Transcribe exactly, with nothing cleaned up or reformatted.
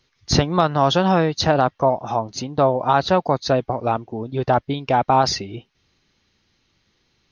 請問我想去赤鱲角航展道亞洲國際博覽館要搭邊架巴士